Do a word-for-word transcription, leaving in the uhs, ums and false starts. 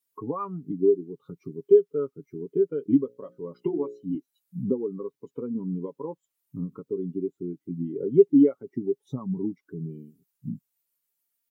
к вам и говорю, вот хочу вот это, хочу вот это, либо спрашиваю, а что у вас есть? Довольно распространенный вопрос, который интересует людей. А если я хочу вот сам ручками